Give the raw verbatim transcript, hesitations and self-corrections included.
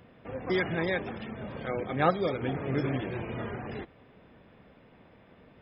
တရားခံရဲ့အများစုကလည်းမိန်းကလေးသမီးတွေ